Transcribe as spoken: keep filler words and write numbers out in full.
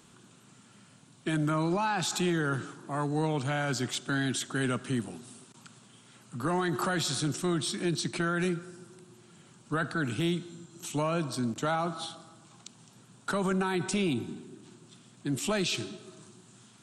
In the last year, our world has experienced great upheaval. A growing crisis in food insecurity, record heat, floods, and droughts, COVID nineteen, inflation,